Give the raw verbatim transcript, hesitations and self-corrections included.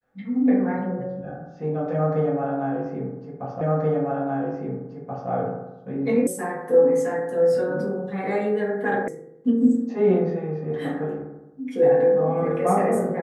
Imagínate. sea, si no tengo que llamar a nadie si, si pasa, tengo que llamar a nadie si, si pasa algo. Soy, Exacto, exacto. Eso tu mujer ahí debe estar. sí, sí, sí, está feliz. Claro, Todo lo tiene que que ser eso. pasa,